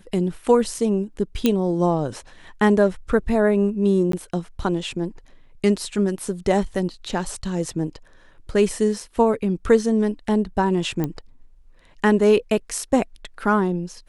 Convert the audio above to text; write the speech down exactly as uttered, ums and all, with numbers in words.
enforcing the penal laws, and of preparing means of punishment, instruments of death and chastisement, places for imprisonment and banishment. And they expect crimes